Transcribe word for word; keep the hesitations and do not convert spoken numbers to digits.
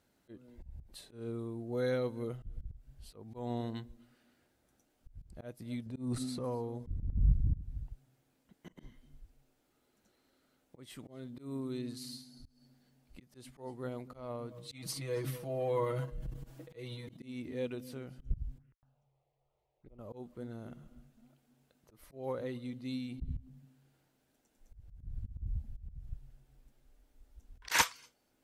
to wherever. So boom, after you do so, what you want to do is get this program called G T A four A U D Editor. I'm gonna open a, the four A U D.